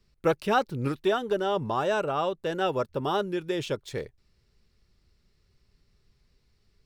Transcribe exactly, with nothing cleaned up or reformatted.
પ્રખ્યાત નૃત્યાંગના માયા રાવ તેના વર્તમાન નિર્દેશક છે.